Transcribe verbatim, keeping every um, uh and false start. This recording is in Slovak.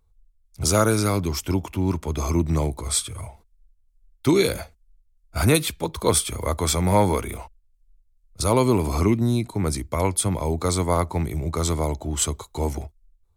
Zarezal do štruktúr pod hrudnou kosťou. Tu je. Hneď pod kosťou, ako som hovoril. Zalovil v hrudníku medzi palcom a ukazovákom im ukazoval kúsok kovu.